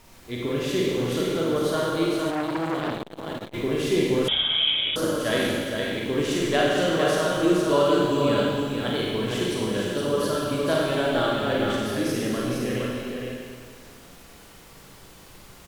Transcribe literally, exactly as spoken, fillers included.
एकोणीसशे एकोणसत्तर वर्सात एक सामने एकोणीसशे एकोणचाळीस एकोणीसशे ब्याहत्तर वर्सात दिवस डॉलर दुनिया आणि एकोणीसशे चौऱ्याहत्तर वर्सात गीता मेरा नाम हा यशस्वी सिनेमा दिसले.